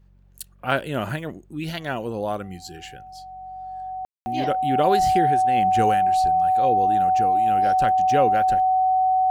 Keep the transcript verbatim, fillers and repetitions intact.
I you know hang we hang out with a lot of musicians. And yeah. You'd you'd always hear his name, Joe Anderson. Like, oh well, you know Joe. You know, got to talk to Joe. Got to talk.